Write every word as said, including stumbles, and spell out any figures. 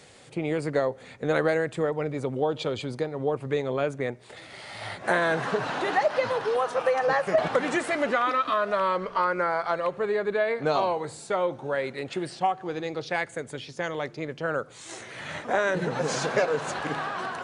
fifteen years ago, and then I ran her into her at one of these award shows. She was getting an award for being a lesbian. And do they give awards for being lesbian? Oh, did you see Madonna on um, on uh, on Oprah the other day? No. Oh, it was so great, and she was talking with an English accent, so she sounded like Tina Turner. And